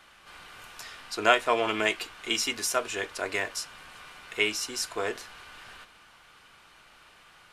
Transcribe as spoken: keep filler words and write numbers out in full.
So now if I want to make A C the subject, I get A C squared